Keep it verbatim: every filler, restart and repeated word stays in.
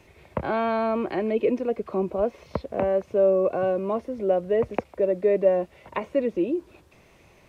um, and make it into like a compost. Uh, so uh, mosses love this. It's got a good uh, acidity.